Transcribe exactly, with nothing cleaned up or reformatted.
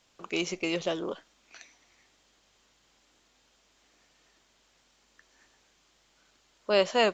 porque dice que Dios la ayuda. Puede ser,